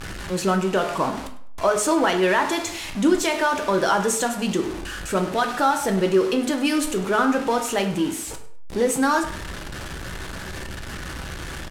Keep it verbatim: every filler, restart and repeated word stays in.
news laundry dot com. Also, while you're at it, do check out all the other stuff we do, from podcasts and video interviews to ground reports like these. Listeners,